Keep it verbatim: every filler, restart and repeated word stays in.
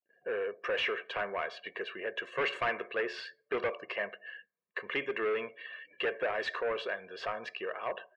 uh, pressure time-wise, because we had to first find the place, build up the camp, complete the drilling, get the ice cores and the science gear out,